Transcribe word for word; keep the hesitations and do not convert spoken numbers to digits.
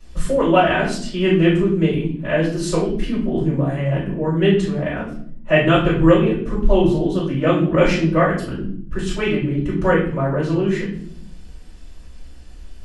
Before last, he had lived with me as the sole pupil whom I had, or meant to have, had not the brilliant proposals of the young Russian guardsman persuaded me to break my resolution.